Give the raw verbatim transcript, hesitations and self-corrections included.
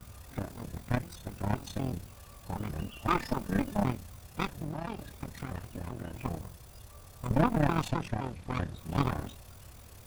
That's the vaccine. That's a good thing. That might attract younger children. The other also shows friends, mothers,